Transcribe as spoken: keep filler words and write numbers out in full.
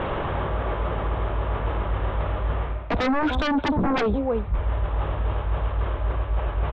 Потому что он тупой.